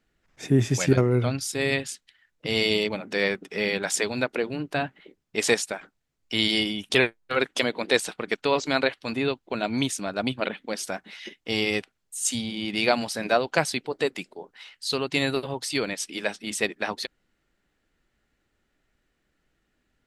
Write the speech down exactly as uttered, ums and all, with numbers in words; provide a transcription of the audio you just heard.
Sí, sí, sí, Bueno, a ver. entonces, eh, bueno, te- eh, la segunda pregunta es esta. Y quiero ver qué me contestas, porque todos me han respondido con la misma, la misma respuesta. Eh, si, digamos, en dado caso hipotético, solo tienes dos opciones y las, y se- las opciones